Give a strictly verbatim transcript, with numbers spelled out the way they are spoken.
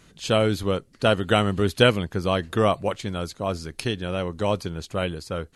shows were David Graham and Bruce Devlin, because I grew up watching those guys as a kid. You know, they were gods in Australia. So